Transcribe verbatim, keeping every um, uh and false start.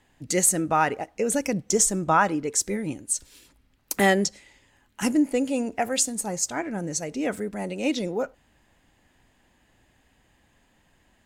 disembodied. It was like a disembodied experience. And I've been thinking ever since I started on this idea of rebranding aging, what